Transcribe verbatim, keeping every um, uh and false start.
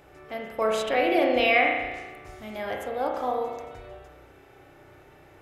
And pour straight in there. I know it's a little cold.